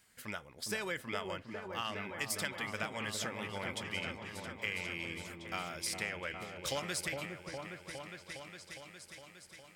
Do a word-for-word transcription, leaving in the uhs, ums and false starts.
from that one. We'll stay away from that one. Um, it's tempting, but that one is certainly going to be a uh, stay away. Columbus taking.